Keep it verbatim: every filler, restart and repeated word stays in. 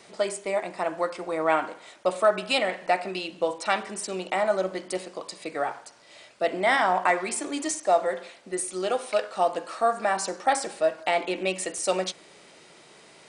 place there and kind of work your way around it. But for a beginner, that can be both time consuming and a little bit difficult to figure out. But now I recently discovered this little foot called the Curvemaster Presser Foot, and it makes it so much